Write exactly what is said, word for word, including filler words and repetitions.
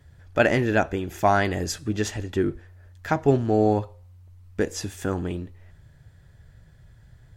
But it ended up being fine, as we just had to do a couple more bits of filming.